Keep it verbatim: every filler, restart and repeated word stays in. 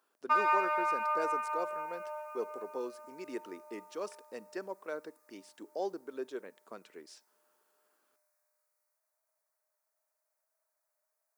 The new workers' and peasants' government will propose immediately a just and democratic peace to all the belligerent countries.